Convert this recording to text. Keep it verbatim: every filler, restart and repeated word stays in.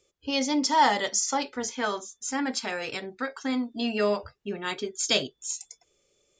He is interred at Cypress Hills Cemetery in Brooklyn, New York, United States.